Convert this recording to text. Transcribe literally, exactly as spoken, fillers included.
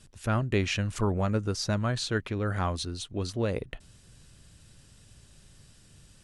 the foundation for one of the semicircular houses was laid.